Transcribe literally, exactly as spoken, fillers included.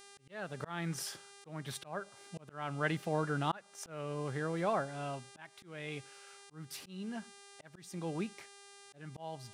Yeah, the grind's going to start, whether I'm ready for it or not. So here we are, uh, back to a routine every single week that involves